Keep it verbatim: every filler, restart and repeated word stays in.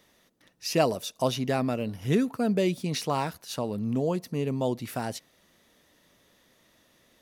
Zelfs als je daar maar een heel klein beetje in slaagt, zal er nooit meer een motivatie